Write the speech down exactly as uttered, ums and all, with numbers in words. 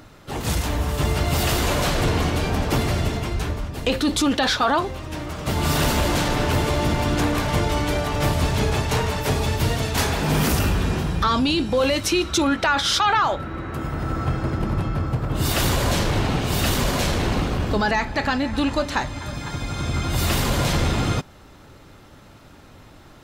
একটু চুলটা সরাও। আমি বলেছি চুলটা সরাও। তোমার একটা কানের দুল কোথায়?